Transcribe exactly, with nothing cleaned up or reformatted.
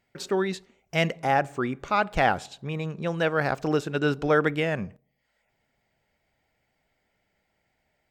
stories and ad-free podcasts, meaning you'll never have to listen to this blurb again.